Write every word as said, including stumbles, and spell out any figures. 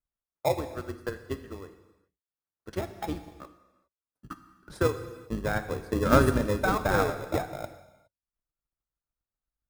always release those digitally, but you have to pay for them. So exactly. So your argument is valid. Yeah.